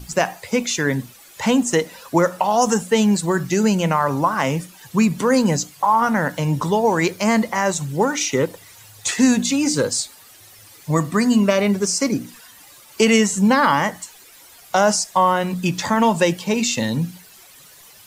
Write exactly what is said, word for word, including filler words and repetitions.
that picture and paints it where all the things we're doing in our life, we bring as honor and glory and as worship to Jesus. We're bringing that into the city. It is not us on eternal vacation